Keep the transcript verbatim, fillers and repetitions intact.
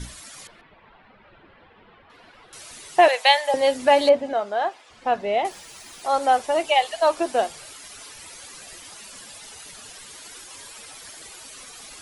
Tabii benden ezberledin onu. Tabii. Ondan sonra geldin okudun.